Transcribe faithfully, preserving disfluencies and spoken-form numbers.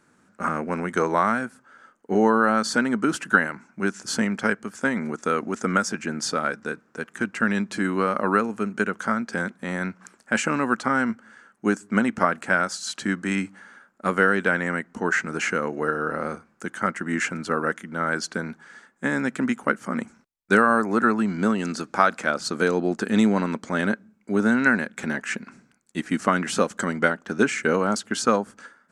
uh, when we go live, or uh, sending a boostergram with the same type of thing, with a with a message inside that, that could turn into a, a relevant bit of content, and has shown over time with many podcasts to be a very dynamic portion of the show where uh, the contributions are recognized and, and it can be quite funny. There are literally millions of podcasts available to anyone on the planet with an internet connection. If you find yourself coming back to this show, ask yourself,